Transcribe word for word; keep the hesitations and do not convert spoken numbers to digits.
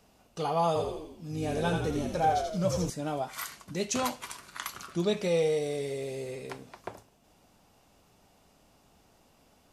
clavado ni adelante ni atrás, no funcionaba. De hecho, tuve que